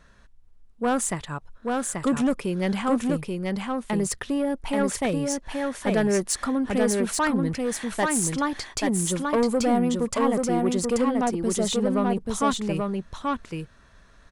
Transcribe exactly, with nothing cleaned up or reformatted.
Well set up, well set good up, looking and healthy, good looking and healthy, and his clear, pale face, pale face, had under its commonplace refinement, that slight tinge of overbearing brutality which is given by the possession of only partly